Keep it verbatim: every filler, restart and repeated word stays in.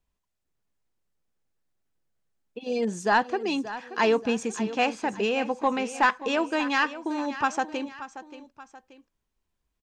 Exatamente. Aí eu pensei assim, quer saber? Eu vou começar eu ganhar com o passatempo.